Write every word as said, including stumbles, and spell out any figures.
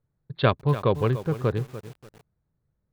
ଚାପ କବଳିତ କରେ